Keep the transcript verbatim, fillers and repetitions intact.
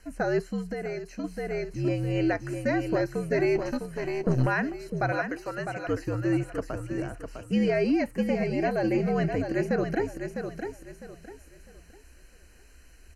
de sus derechos, derechos y en el acceso a esos derechos humanos para la persona en situación de discapacidad. Y de ahí es que se genera la ley noventa y tres cero tres.